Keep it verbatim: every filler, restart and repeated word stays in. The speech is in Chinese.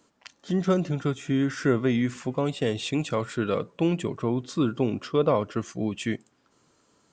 金川停车区是位于福冈县行桥市的东九州自动车道之服务区。